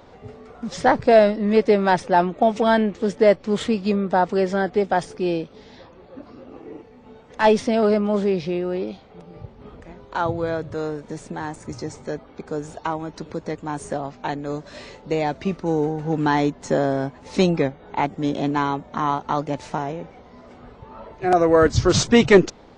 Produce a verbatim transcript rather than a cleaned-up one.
Ça que mettez masse là, me comprendre peut-être tout filles qui me pas présenter parce que Haïtien aurait mauvais jeu, oui. I wear the, this mask is just that because I want to protect myself. I know there are people who might uh, finger at me and I'll, I'll, I'll get fired. In other words, for speaking